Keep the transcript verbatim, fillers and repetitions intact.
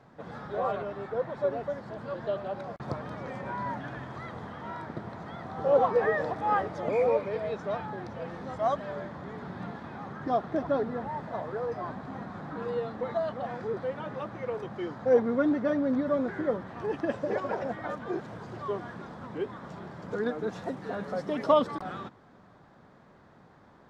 Oh, maybe it's not thirty seconds. Go, go, go, Liam. Oh, really? Liam. They're not looking at on the field. Hey, we win the game when you're on the field. Good. Stay close to